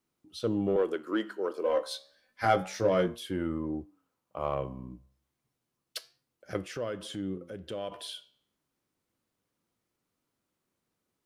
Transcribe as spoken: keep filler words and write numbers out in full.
some more of the Greek Orthodox have tried to um, have tried to adopt